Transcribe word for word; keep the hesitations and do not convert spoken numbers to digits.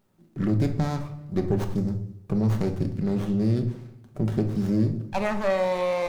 Le départ de Paul Frees, comment ça a été imaginé, concrétisé? Alors, euh,